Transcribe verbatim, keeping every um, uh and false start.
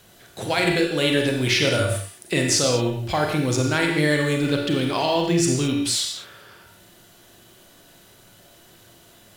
quite a bit later than we should have. And so parking was a nightmare, and we ended up doing all these loops